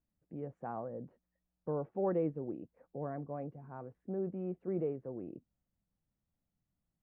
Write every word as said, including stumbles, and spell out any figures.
be a salad for four days a week, or I'm going to have a smoothie three days a week.